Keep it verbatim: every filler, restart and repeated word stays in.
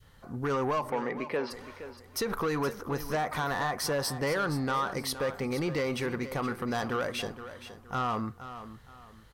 really well for me, because typically with, with that kind of access, they're not expecting any danger to be coming from that direction. Um,